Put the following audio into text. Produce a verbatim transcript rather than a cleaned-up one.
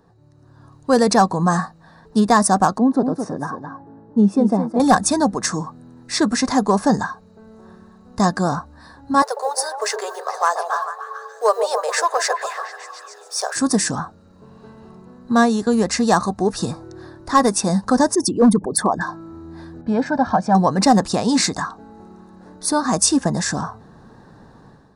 为了照顾妈，你大嫂把工作都辞了，你现在连两千都不出，是不是太过分了？大哥，妈的工资不是给你们花的吗？我们也没说过什么呀。小叔子说，妈一个月吃药和补品，她的钱够她自己用就不错了，别说的好像我们占了便宜似的。孙海气愤地说，